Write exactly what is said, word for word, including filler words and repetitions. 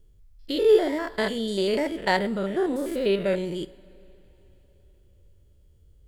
ఇటీవల అది ఈ ఏడాది ప్రారంభంలో మూసివేయబడింది.